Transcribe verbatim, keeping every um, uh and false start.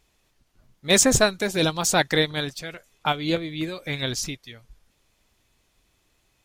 Meses antes de la masacre, Melcher había vivido en el sitio.